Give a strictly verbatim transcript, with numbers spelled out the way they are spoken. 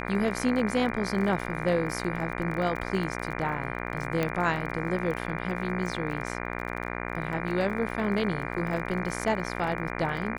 You have seen examples enough of those who have been well pleased to die, as thereby delivered from heavy miseries. But have you ever found any who have been dissatisfied with dying?